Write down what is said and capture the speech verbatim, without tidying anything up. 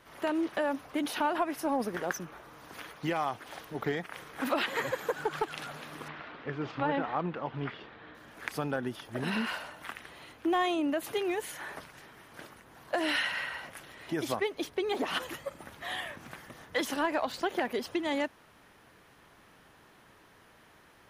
Dann, äh, den Schal habe ich zu Hause gelassen. Ja, okay. Es ist Weil, heute Abend auch nicht sonderlich windig. Nein, das Ding ist... Äh, Hier ist ich, bin, ich bin ja... ja ich trage auch Strickjacke. Ich bin ja jetzt...